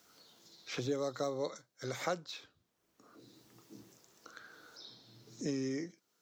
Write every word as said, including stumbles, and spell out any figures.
se lleva a cabo el Hajj y